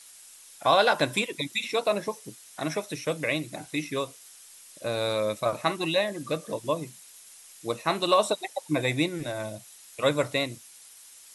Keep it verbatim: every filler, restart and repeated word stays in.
اه لا، كان في كان في شياط، انا شفته، انا شفت الشياط بعيني، كان في شياط. آه فالحمد لله يعني بجد والله. والحمد لله اصلا ان احنا كنا جايبين آه درايفر تاني.